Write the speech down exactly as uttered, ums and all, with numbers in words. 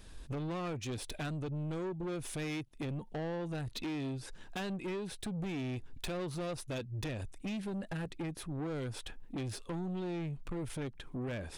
the largest and the nobler faith in all that is and is to be, tells us that death, even at its worst, is only perfect rest.